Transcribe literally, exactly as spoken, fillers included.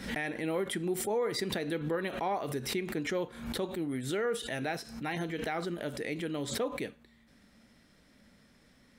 And in order to move forward, it seems like they're burning all of the Team Control token reserves, and that's nine hundred thousand of the Angel Nodes token.